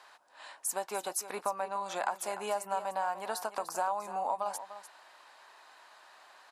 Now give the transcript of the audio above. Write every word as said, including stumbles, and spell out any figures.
Svätý Otec pripomenul, že acédia znamená nedostatok záujmu o vlast...